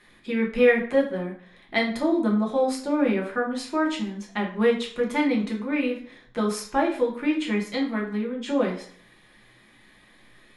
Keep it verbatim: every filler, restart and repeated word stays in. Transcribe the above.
He repaired thither, and told them the whole story of her misfortunes, at which, pretending to grieve, those spiteful creatures inwardly rejoiced.